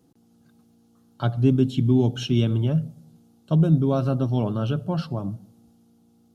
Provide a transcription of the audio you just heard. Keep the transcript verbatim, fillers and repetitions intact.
A gdyby ci było przyjemnie, to bym była zadowolona, że poszłam.